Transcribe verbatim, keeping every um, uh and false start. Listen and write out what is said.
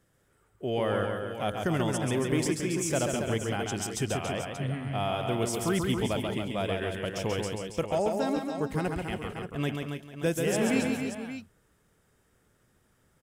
or uh, criminals, and they were basically set up in rigged matches to die. Uh, there was free people that became gladiators by choice, but all of them were kind of pampered. And like, like this movie